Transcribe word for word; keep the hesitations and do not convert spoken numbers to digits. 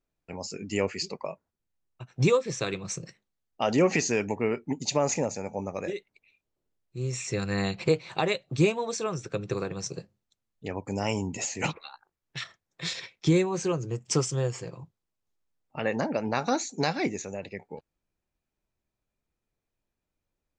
あります？ディオフィスとか。あ、ディオフィスありますね。あ、ディオフィス僕一番好きなんですよね、この中で。え、いいっすよね。え、あれ、ゲームオブスローンズとか見たことあります？いや、僕ないんですよ。ゲームオブスローンズめっちゃおすすめですよ。あれ、なんか長す、長いですよね、あれ結構。